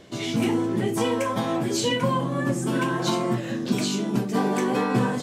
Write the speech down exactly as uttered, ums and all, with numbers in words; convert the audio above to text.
Я для тебя ничего не значит, почему-то